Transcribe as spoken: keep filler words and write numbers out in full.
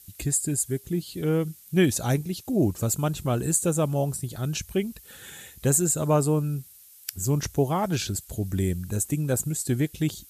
Die Kiste ist wirklich, äh, nö, ist eigentlich gut. Was manchmal ist, dass er morgens nicht anspringt. Das ist aber so ein, so ein sporadisches Problem. Das Ding, das müsste wirklich